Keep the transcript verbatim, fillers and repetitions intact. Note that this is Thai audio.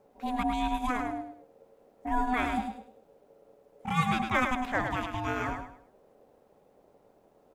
พิมพ์มาแล้วรู้ไหมเรื่องนั้นกลายเป็นข่าวใหญ่ไปแล้ว